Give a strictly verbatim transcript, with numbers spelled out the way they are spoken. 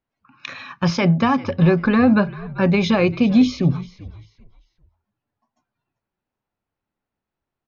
À cette date, le club a déjà été dissous.